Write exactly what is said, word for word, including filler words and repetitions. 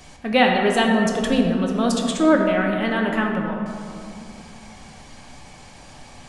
Again, the resemblance between them was most extraordinary and unaccountable.